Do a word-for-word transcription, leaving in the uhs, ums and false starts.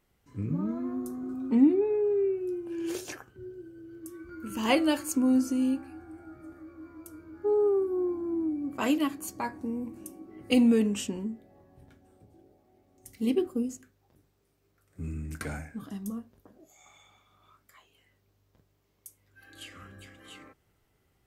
Mm. Mm. Weihnachtsmusik. Uh. Weihnachtsbacken in München. Liebe Grüße. Mm, geil. Noch einmal.